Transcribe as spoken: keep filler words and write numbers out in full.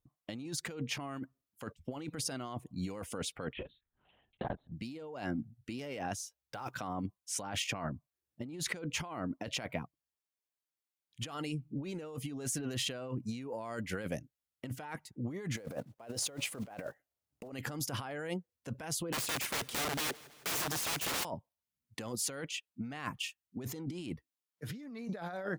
and use code CHARM for twenty percent off your first purchase. That's B-O-M-B-A-S dot com slash charm and use code CHARM at checkout. Johnny, we know if you listen to the show, you are driven. In fact, we're driven by the search for better. But when it comes to hiring, the best way to search for a candidate isn't to search at all. Don't search, match with Indeed. If you need to hire,